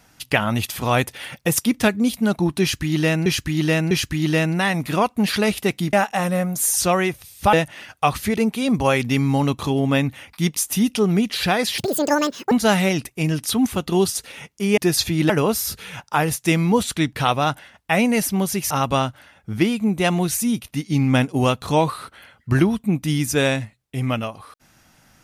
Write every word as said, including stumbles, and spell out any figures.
gar nicht freut. Es gibt halt nicht nur gute Spiele, Spiele, Spiele, nein, grottenschlechte gibt ja einem, sorry, Fall. Auch für den Gameboy, dem monochromen, gibt's Titel mit Scheiß-Spielsyndromen. Unser Held ähnelt zum Verdruss eher des Philalos als dem Muskelcover. Eines muss ich aber, wegen der Musik, die in mein Ohr kroch, bluten diese immer noch.